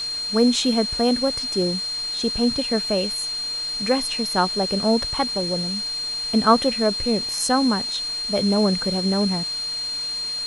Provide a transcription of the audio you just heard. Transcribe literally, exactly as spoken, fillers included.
When she had planned what to do, she painted her face, dressed herself like an old peddler woman, and altered her appearance so much that no one could have known her.